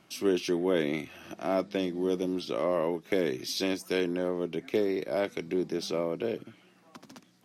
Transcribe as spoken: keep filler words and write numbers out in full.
switch away. I think rhythms are okay. Since they never decay, I could do this all day.